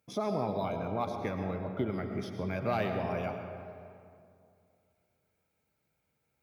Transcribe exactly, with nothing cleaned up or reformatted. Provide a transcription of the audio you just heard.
samanlainen laskelmoiva kylmäkiskoinen raivaaja.